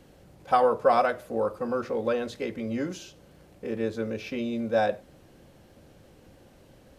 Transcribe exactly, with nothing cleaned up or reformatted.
power product for commercial landscaping use. It is a machine that